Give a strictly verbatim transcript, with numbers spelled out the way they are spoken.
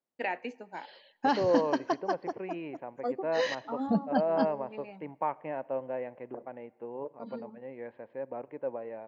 Gratis tuh, Kak? Betul, di situ masih free sampai Oh, itu kita masuk oh, heeh, masuk oke. theme park-nya atau enggak yang kehidupannya itu, apa Mhm. namanya, USS-nya baru kita bayar.